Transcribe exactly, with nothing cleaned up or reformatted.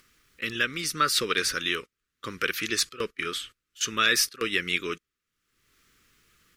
En la misma sobresalió, con perfiles propios, su maestro y amigo